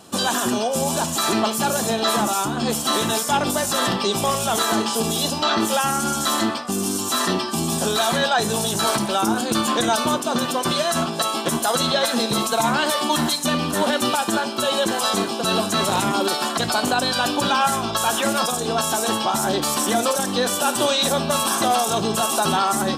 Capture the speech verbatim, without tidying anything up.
La fuga, junto al carro en el garaje, en el barco es el timón, la vela y su mismo anclaje. La vela y su mismo anclaje, en las motos se convierte en cabrilla y cilindraje, cuchín que empuje bastante y demuestre lo que sabe, que para andar en la culata yo no soy vaca de paje, y ahora aquí está tu hijo con todos sus atalajes.